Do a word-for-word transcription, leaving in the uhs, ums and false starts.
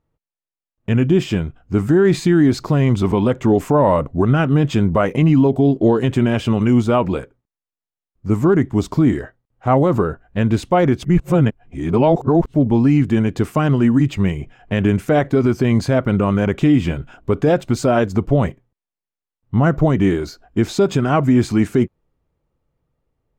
In addition, the very serious claims of electoral fraud were not mentioned by any local or international news outlet. The verdict was clear. However, and despite its being funny, people believed in it to finally reach me, and in fact other things happened on that occasion, but that's besides the point. My point is, if such an obviously fake